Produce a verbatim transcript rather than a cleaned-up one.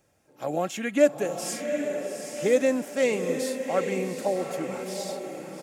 I want you to get this. Hidden things are being told to us.